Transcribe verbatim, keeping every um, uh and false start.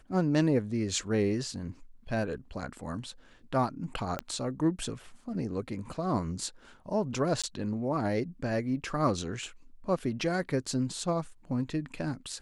On many of these raised and padded platforms, Dot and Tot saw groups of funny-looking clowns, all dressed in wide, baggy trousers, puffy jackets, and soft, pointed caps.